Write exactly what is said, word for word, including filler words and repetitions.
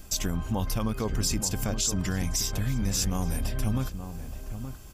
While Tomoko proceeds to fetch some drinks. During this moment, Tomoko